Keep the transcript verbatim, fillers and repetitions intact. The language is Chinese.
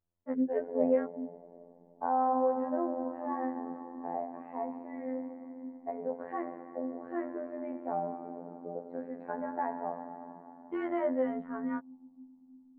感觉怎么样？呃，我觉得武汉，哎，还是，哎，就看武汉就是那条河，就是长江大桥。对对对，长江。